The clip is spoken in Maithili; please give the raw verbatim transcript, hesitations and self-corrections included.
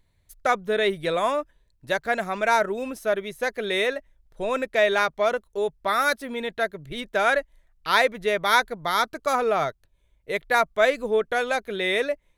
स्तब्ध रहि गेलहुँ जखन हमरा रूम सर्विसक लेल फोन कयला पर ओ पाँच मिनटक भीतर आबि जयबाक बात कहलक। एकटा पैघ होटलक लेल